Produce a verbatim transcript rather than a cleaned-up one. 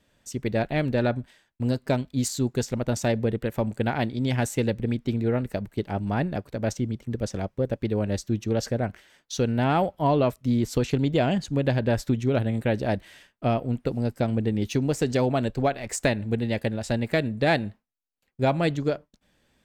C P D R M dalam mengekang isu keselamatan cyber di platform berkenaan. Ini hasil daripada meeting diorang dekat Bukit Aman. Aku tak pasti meeting tu pasal apa, tapi diorang dah setuju lah sekarang. So now all of the social media eh, semua dah dah setuju lah dengan kerajaan uh, untuk mengekang benda ni. Cuma sejauh mana, to what extent benda ni akan dilaksanakan, dan ramai juga